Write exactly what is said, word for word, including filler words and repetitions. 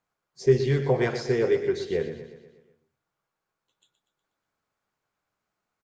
Ses yeux conversaient avec le ciel.